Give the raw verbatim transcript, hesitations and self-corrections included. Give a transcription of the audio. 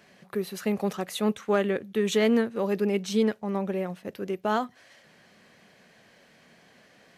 que ce serait une contraction toile de gène, aurait donné gene en anglais en fait au départ.